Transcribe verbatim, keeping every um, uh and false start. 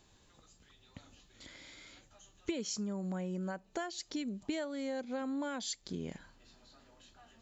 песня у моей наташки белые ромашки